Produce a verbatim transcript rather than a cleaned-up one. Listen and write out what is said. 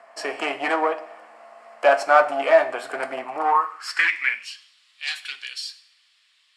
Say, hey, you know what? That's not the end. There's going to be more statements after this.